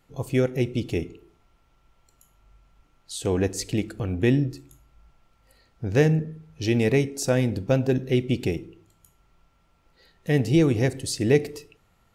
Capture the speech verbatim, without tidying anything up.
of your A P K. So let's click on build, then generate signed bundle A P K. And here we have to select